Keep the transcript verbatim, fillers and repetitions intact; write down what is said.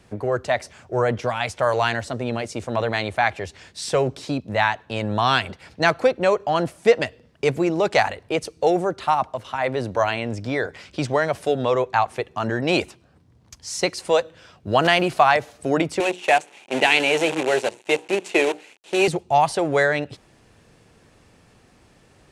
Gore-Tex or a Dry-Star line or something you might see from other manufacturers. So keep that in mind. Now, quick note on fitment. If we look at it, it's over top of High-Vis Brian's gear. He's wearing a full moto outfit underneath. Six foot, one ninety-five, forty-two inch chest. In Dainese, he wears a fifty-two. He's also wearing